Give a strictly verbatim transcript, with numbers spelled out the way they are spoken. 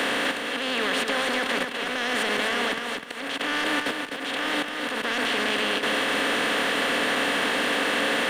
You were still in your pajamas, and now it's lunchtime. Lunchtime for brunch, and maybe